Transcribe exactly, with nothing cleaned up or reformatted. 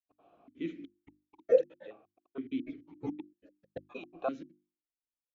If it doesn't